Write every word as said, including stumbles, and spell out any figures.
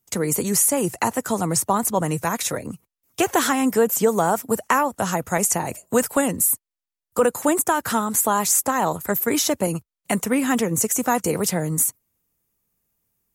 factories that use safe, ethical, and responsible manufacturing. Get the high-end goods you'll love without the high price tag with Quince. Go to quince.com slash style for free shipping and three sixty-five day returns.